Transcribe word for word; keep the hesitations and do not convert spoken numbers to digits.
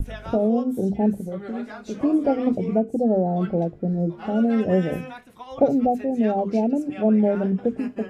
Claims and controversies, the team government executive allowance election was finally over. Colton Becker and Noel Drummond won more than fifty-six